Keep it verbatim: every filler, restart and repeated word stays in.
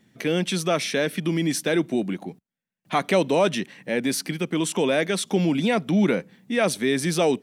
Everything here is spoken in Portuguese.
antes da chefe do Ministério Público. Raquel Dodge é descrita pelos colegas como linha dura e, às vezes,